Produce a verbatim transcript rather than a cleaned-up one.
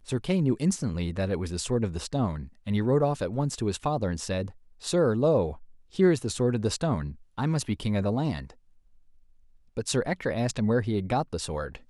Sir Kay knew instantly that it was the sword of the stone, and he rode off at once to his father and said, "Sir, lo, here is the sword of the stone. I must be king of the land." But Sir Ector asked him where he had got the sword,